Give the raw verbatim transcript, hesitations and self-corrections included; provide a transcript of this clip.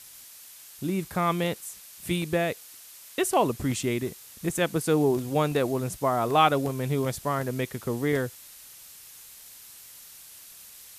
Leave comments, feedback. It's all appreciated. This episode was one that will inspire a lot of women who are aspiring to make a career